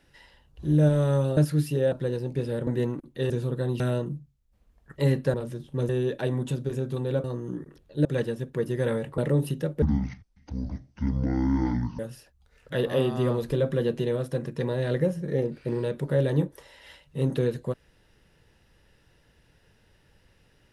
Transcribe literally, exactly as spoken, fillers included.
La, la suciedad de la playa se empieza a ver muy bien, es desorganizada. Eh, ta- más de- más de- hay muchas veces donde la, mm, la playa se puede llegar a ver con marroncita, pero es- hay, hay- Ah, digamos que la playa tiene bastante tema de algas eh, en una época del año. Entonces,